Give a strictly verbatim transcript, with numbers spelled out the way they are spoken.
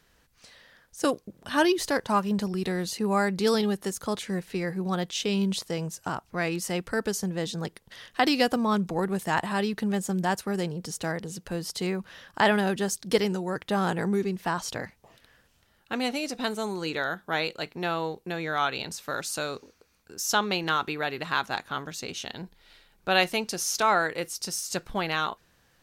So how do you start talking to leaders who are dealing with this culture of fear, who want to change things up, right? You say purpose and vision. Like, how do you get them on board with that? How do you convince them that's where they need to start as opposed to, I don't know, just getting the work done or moving faster? I mean, I think it depends on the leader, right? Like, know, know your audience first. So some may not be ready to have that conversation. But I think to start, it's just to point out